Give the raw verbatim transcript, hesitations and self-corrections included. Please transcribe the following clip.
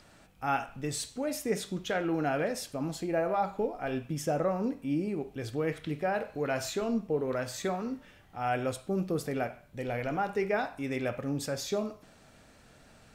Ah, después de escucharlo una vez, vamos a ir abajo al pizarrón y les voy a explicar oración por oración a los puntos de la, de la gramática y de la pronunciación.